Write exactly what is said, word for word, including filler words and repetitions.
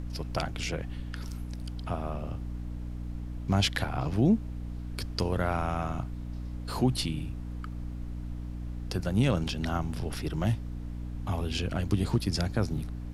to tak, že uh, máš kávu, ktorá chutí teda nie len, že nám vo firme, ale že aj bude chutiť zákazník.